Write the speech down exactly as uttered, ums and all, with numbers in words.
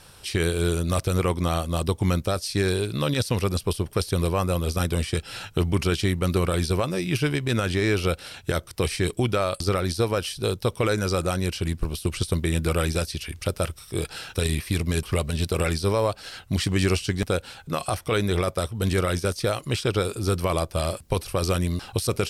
na ten rok na, na dokumentację, no nie są w żaden sposób kwestionowane, one znajdą się w budżecie i będą realizowane i żywię mnie nadzieję, że jak to się uda zrealizować, to kolejne zadanie, czyli po prostu przystąpienie do realizacji, czyli przetarg tej firmy, która będzie to realizowała, musi być rozstrzygnięte, no a w kolejnych latach będzie realizacja. Myślę, że ze dwa lata potrwa, zanim ostatecznie